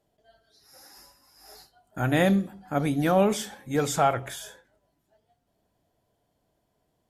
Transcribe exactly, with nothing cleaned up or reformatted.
Anem a Vinyols i els Arcs.